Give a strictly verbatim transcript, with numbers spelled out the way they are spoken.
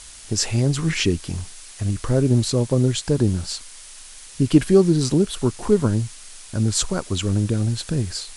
His hands were shaking, and he prided himself on their steadiness. He could feel that his lips were quivering, and the sweat was running down his face.